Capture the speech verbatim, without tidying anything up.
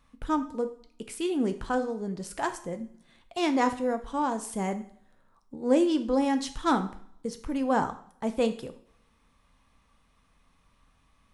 Pump looked exceedingly puzzled and disgusted, and after a pause said, "Lady Blanche Pump is pretty well, I thank you."